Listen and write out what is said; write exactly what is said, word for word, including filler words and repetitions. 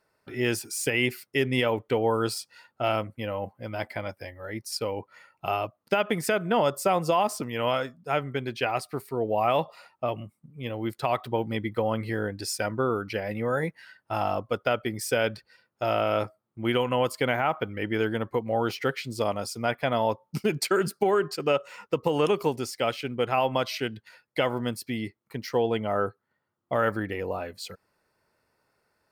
is safe in the outdoors, um, you know, and that kind of thing, right? So uh, that being said, no, it sounds awesome. You know, I, I haven't been to Jasper for a while. Um, you know, we've talked about maybe going here in December or January. Uh, but that being said, uh, we don't know what's going to happen. Maybe they're going to put more restrictions on us, and that kind of turns forward to the, the political discussion, but how much should governments be controlling our, our everyday lives?